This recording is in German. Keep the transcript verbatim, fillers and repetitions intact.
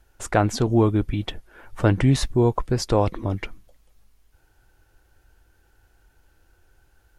das ganze Ruhrgebiet, von Duisburg bis Dortmund.